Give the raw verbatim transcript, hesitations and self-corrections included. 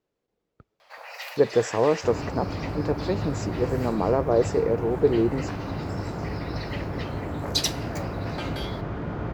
Wird der Sauerstoff knapp, unterbrechen sie ihre normalerweise aerobe Lebensweise.